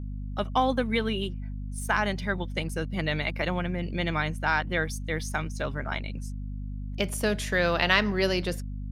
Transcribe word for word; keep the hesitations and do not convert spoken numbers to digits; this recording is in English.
of all the really sad and terrible things of the pandemic, I don't want to min- minimize that. There's there's some silver linings. It's so true. And I'm really just